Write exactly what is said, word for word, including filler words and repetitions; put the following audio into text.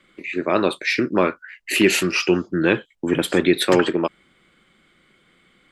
Wie viel waren das? Bestimmt mal vier, fünf Stunden, ne? Wo wir das bei dir zu Hause gemacht